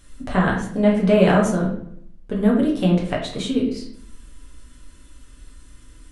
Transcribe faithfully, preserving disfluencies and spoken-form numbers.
passed the next day also, but nobody came to fetch the shoes.